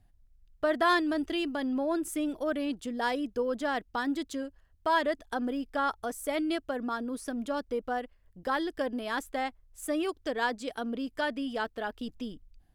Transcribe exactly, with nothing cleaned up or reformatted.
प्रधानमंत्री मनमोहन सिंह होरें जुलाई दो ज्हार पंज च भारत अमरीका असैन्य परमाणु समझौते पर गल्ल करने आस्तै संयुक्त राज्य अमरीका दी यात्रा कीती।